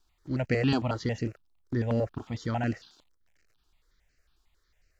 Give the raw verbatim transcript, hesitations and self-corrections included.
una pelea, por así decirlo, de dos profesionales.